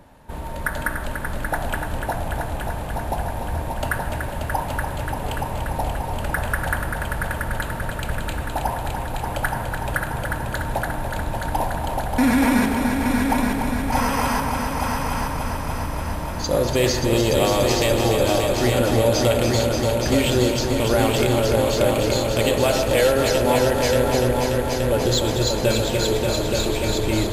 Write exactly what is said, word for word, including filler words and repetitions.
So it's basically uh, sampled at three hundred milliseconds, usually around eight hundred milliseconds. I get less errors the longer it's sampled, but this was just a demonstration of switching speed.